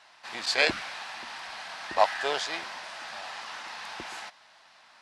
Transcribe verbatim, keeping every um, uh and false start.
He said, Bhakta, see,